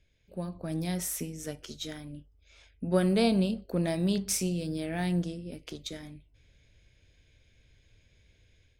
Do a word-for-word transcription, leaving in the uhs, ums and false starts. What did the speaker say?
Kwa kwa nyasi za kijani. Bondeni kuna miti yenye rangi ya kijani.